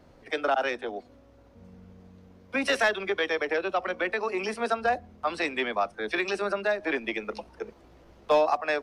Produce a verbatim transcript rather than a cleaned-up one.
के अंदर आ रहे थे, वो पीछे शायद उनके बेटे बैठे होते, तो अपने बेटे को इंग्लिश में समझाए, हमसे हिंदी में बात करें, फिर इंग्लिश में समझाए, फिर हिंदी के अंदर बात करें। तो अपने